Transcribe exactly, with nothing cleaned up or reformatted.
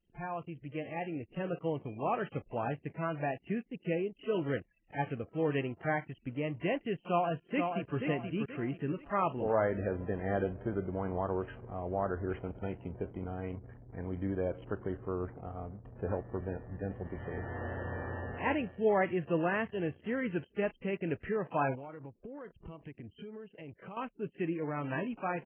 policies began adding the chemical into water supplies to combat tooth decay in children. After the fluoridating practice began, dentists saw a sixty percent decrease in the problem. Fluoride has been added to the Des Moines Waterworks uh, water here since nineteen fifty-nine, and we do that strictly for uh, to help prevent dental decay. Adding fluoride is the last in a series of steps taken to purify water before it's pumped to consumers and costs the city around ninety-five